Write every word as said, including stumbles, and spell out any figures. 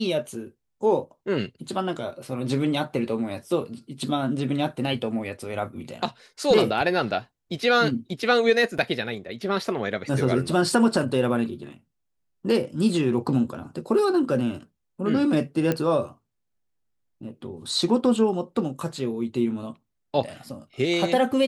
いやつを、うん。一番なんか、その自分に合ってると思うやつと、一番自分に合ってないと思うやつを選ぶみたいな。あ、そうなんだ。で、あれなんだ。一番、うん。一番上のやつだけじゃないんだ。一番下のも選ぶ必要そうそう、があるんだ。一番下もちゃんと選ばなきゃいけない。で、にじゅうろく問かな。で、これはなんかね、俺のうん。今やってるやつは、えっと、仕事上最も価値を置いているもの。みあ、たいな、その、へえ。働く上